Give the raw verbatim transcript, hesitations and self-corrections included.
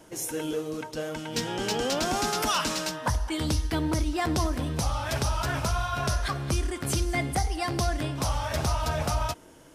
सलूटम बातिल कमरिया मोरे हाय हाय हाय तिरछी नजरिया मोरे हाय हाय हाय